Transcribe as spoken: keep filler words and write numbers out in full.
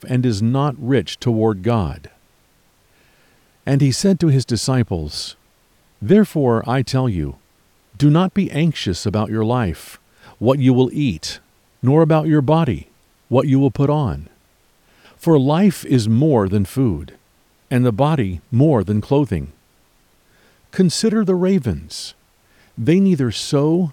and is not rich toward God. And he said to his disciples, Therefore I tell you, do not be anxious about your life, what you will eat, nor about your body, what you will put on. For life is more than food, and the body more than clothing. Consider the ravens. They neither sow